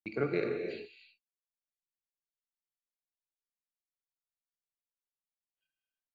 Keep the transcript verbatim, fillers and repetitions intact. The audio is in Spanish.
Y creo que